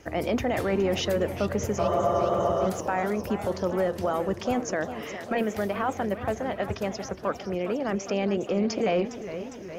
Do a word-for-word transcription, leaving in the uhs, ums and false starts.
an internet radio show that focuses on inspiring people to live well with cancer. My name is Linda House. I'm the president of the Cancer Support Community, and I'm standing in today